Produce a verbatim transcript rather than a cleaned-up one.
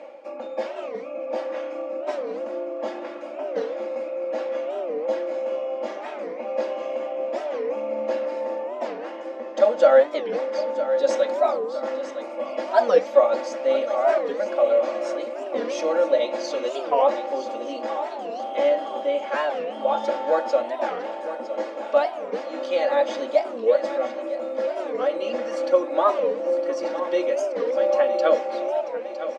Toads are amphibians, just like frogs. Unlike frogs, they are a different color on the sleeve. They have shorter legs so that talk goes to lead, and they have lots of warts on their back. But you can't actually get warts from them. I named this toad Mamo because he's the biggest of my ten toads.